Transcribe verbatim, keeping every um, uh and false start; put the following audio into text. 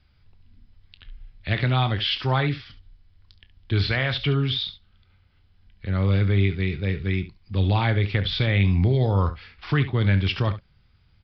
economic strife, disasters. You know, they, they, they, they, they, the lie they kept saying, more frequent and destructive.